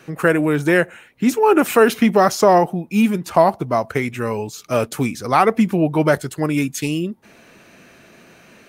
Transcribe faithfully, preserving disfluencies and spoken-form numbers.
him credit where it's there. He's one of the first people I saw who even talked about Pedro's uh, tweets. A lot of people will go back to twenty eighteen